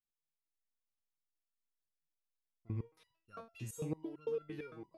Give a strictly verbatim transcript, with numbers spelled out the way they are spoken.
Hı hı. Ya Pisa'nın oraları biliyorum.